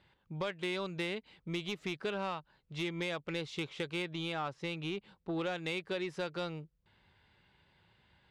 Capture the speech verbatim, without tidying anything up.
बड्डे होंदे मिगी फिकर हा जे में अपने शिक्षकें दियें आसें गी पूरा नेईं करी सकङ।